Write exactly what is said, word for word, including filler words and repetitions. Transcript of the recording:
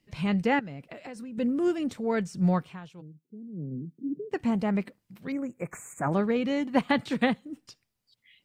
pandemic, as we've been moving towards more casual, do you think the pandemic really accelerated that trend?